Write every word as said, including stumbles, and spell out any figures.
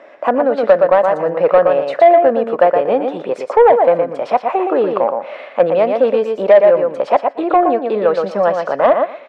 단문 오십 원과 장문 백 원의 추가 요금이 부과되는 케이비에스 쿨 에프엠 문자샵 팔구일공 아니면 케이비에스 이라디오 문자샵 일공육일로 신청하시거나